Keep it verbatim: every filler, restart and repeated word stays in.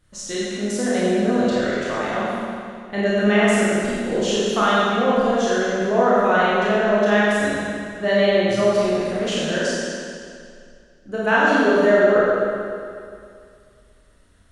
concerning the military triumph, and that the mass of the people should find more pleasure in glorifying General Jackson than in exalting the commissioners. The value of their work